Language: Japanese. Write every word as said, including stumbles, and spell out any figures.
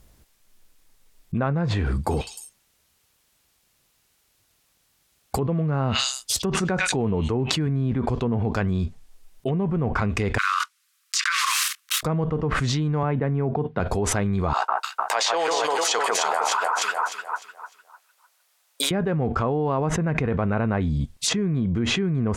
ななじゅうご。子供が一つ学校の同級にいることのほかに、おのぶの関係から近頃岡本と藤井の間に起こった交際には多少の不織布が嫌でも顔を合わせなければならない祝儀不祝儀の